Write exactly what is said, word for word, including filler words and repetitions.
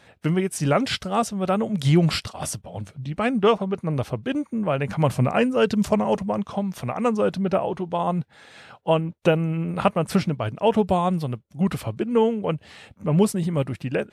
wenn wir jetzt die Landstraße, wenn wir da eine Umgehungsstraße bauen würden, die beiden Dörfer miteinander verbinden, weil dann kann man von der einen Seite von der Autobahn kommen, von der anderen Seite mit der Autobahn und dann hat man zwischen den beiden Autobahnen so eine gute Verbindung und man muss nicht immer durch die